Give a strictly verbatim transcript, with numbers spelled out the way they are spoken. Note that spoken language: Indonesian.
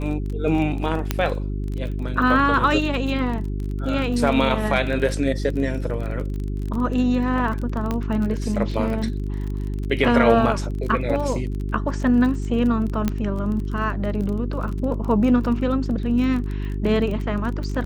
film Marvel yang kemarin Ah, oh iya iya. Iya uh, iya sama iya. Final Destination yang terbaru. Oh iya, aku tahu Final Destination. Bikin uh, trauma satu generasi. Aku, aku seneng sih nonton film, Kak. Dari dulu tuh aku hobi nonton film sebenarnya. Dari S M A tuh